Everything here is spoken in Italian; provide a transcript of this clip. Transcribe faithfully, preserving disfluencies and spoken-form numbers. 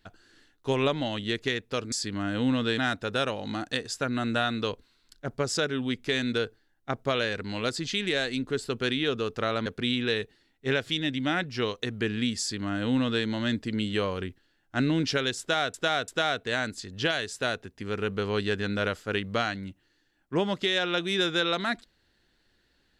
con la moglie che è tornissima, è uno dei nata da Roma e stanno andando a passare il weekend a Palermo. La Sicilia in questo periodo tra l'aprile e la fine di maggio è bellissima, è uno dei momenti migliori. Annuncia l'estate, estate, estate, anzi è già estate e ti verrebbe voglia di andare a fare i bagni. L'uomo che è alla guida della macchina